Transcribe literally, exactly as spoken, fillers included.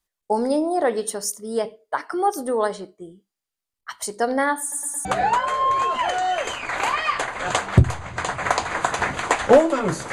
Umění rodičovství je tak moc důležitý a přitom nás... Almost.